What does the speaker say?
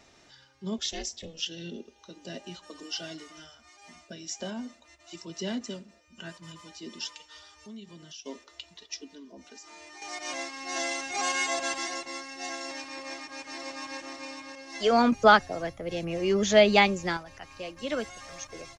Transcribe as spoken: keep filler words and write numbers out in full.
Но, к счастью, уже когда их погружали на поезда, его дядя, брат моего дедушки, он его нашел каким-то чудным образом. И он плакал в это время, и уже я не знала, как реагировать, потому что я